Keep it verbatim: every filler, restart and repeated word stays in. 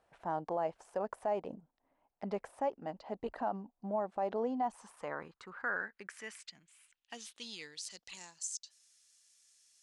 found life so exciting, and excitement had become more vitally necessary to her existence as the years had passed.